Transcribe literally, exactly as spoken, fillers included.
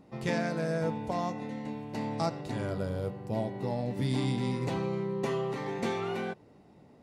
Quelle époque, à quelle époque on vit?